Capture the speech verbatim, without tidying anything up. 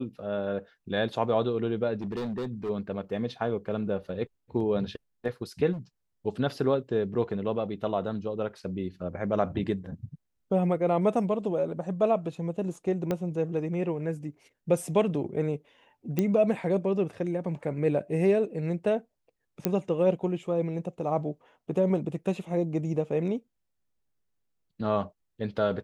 فالعيال صحابي يقعدوا يقولوا لي بقى دي برين ديد وانت ما بتعملش حاجه والكلام ده. فايكو انا شايفه سكيلد وفي نفس الوقت بروكن، اللي هو بقى بيطلع دمج واقدر اكسب بيه، فبحب العب بيه جدا. فاهمك. انا عامه برضو بقى- بحب العب بشمات السكيلد مثلا زي فلاديمير والناس دي. بس برضو يعني دي بقى من الحاجات برضو اللي بتخلي اللعبه مكمله، ايه هي ان انت بتفضل تغير كل شويه من اللي انت بتلعبه، بتعمل بتكتشف حاجات جديده، فاهمني؟ اه انت